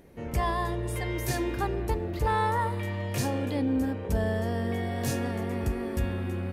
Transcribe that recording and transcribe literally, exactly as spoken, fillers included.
การซึมๆคนเป็นแผลเขาเดินมาเปิด